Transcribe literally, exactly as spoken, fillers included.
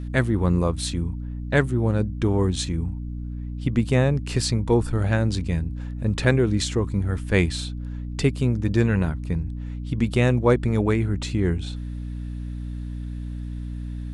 Everyone loves you. Everyone adores you." He began kissing both her hands again and tenderly stroking her face. Taking the dinner napkin, he began wiping away her tears.